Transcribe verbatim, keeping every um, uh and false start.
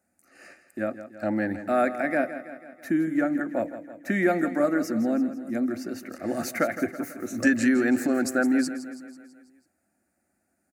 Yeah. How many? Uh, I got two younger, well, two younger brothers and one younger sister. I lost track there for a second. Did you influence them music?